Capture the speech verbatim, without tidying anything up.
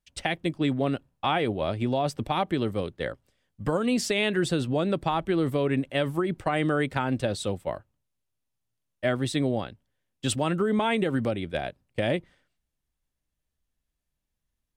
technically won Iowa. He lost the popular vote there. Bernie Sanders has won the popular vote in every primary contest so far. Every single one. Just wanted to remind everybody of that, okay?